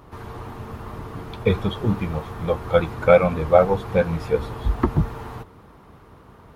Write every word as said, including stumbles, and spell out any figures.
Estos últimos los calificaron de vagos perniciosos.